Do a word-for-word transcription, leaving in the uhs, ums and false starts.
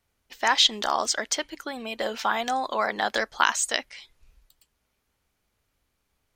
Fashion dolls are typically made of vinyl or another plastic.